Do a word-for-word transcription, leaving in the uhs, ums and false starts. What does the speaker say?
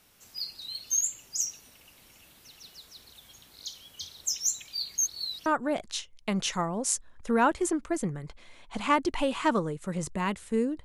Not rich, and Charles, throughout his imprisonment, had had to pay heavily for his bad food,